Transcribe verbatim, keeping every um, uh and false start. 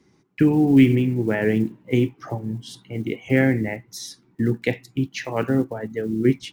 Two women wearing aprons and hairnets look at each other while they reach